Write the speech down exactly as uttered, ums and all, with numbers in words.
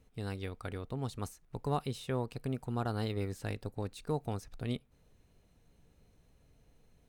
柳岡亮と申します。僕は一生お客に困らないウェブサイト構築をコンセプトに